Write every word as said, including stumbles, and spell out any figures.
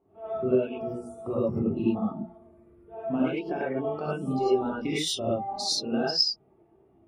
dua puluh lima. Mari kita renungkan Injil Matius bab sebelas